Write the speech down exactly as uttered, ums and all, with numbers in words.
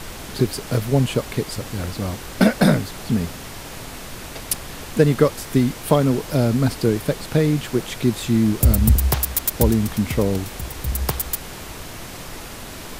of one-shot kits up there as well. Excuse me. Then you've got the final uh, master effects page, which gives you um, volume control